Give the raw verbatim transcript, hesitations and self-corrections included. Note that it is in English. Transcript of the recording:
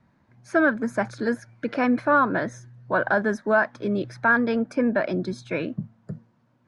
Some of the settlers became farmers, while others worked in the expanding timber industry.